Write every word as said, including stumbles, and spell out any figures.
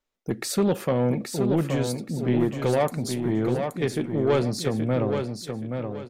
The xylophone, the xylophone would just be a glockenspiel if it wasn't so metal.